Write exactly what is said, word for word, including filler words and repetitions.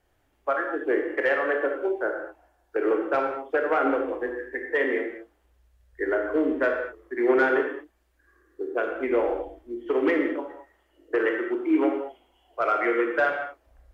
Parece que se crearon esas juntas, pero lo que estamos observando con este sexenio, que las juntas, los tribunales, pues han sido instrumento del Ejecutivo para violentar